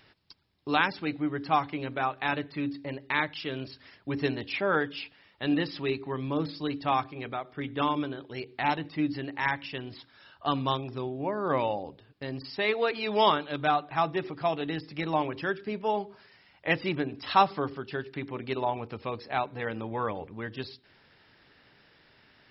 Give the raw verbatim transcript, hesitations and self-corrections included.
last week we were talking about attitudes and actions within the church. And this week we're mostly talking about predominantly attitudes and actions among the world. And say what you want about how difficult it is to get along with church people. It's even tougher for church people to get along with the folks out there in the world. We're just,